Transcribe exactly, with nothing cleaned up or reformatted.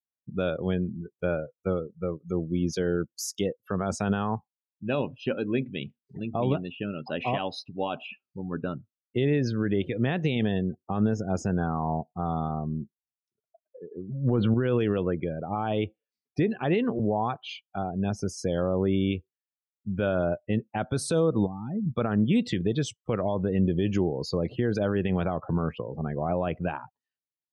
The when the the the the Weezer skit from S N L? No, sh- link me, link I'll me in the show notes. I I'll, shall watch when we're done. It is ridiculous. Matt Damon on this S N L um, was really really good. I didn't I didn't watch uh, necessarily the an episode live, but on YouTube they just put all the individuals. So like here's everything without commercials, and I go I like that.